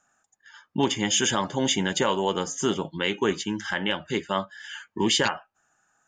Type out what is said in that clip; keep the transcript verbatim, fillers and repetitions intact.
目前市场通行的较多的四种玫瑰金含量配方如下。